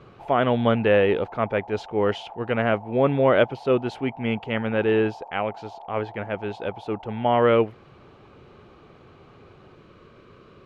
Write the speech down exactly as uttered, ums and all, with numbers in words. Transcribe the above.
final Monday of Compact Discourse. We're going to have one more episode this week, me and Cameron, that is. Alex is obviously going to have his episode tomorrow.